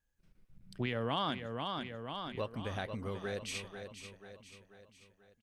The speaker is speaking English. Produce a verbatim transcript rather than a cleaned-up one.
We are on. We are on. We are on. Welcome to Hack and Grow Rich.